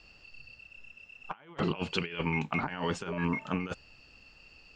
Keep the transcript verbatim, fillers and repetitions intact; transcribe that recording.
I would love to meet him and hang out with him and